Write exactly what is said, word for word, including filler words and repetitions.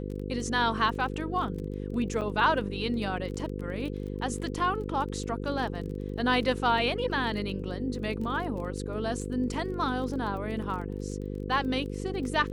It is now half after one. We drove out of the inn-yard at Tetbury as the town clock struck eleven, and I defy any man in England to make my horse go less than ten miles an hour in harness. That makes it exactly